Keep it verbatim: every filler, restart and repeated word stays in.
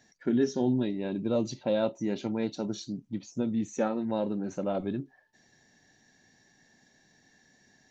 Kölesi olmayın yani. Birazcık hayatı yaşamaya çalışın gibisinden bir isyanım vardı mesela benim.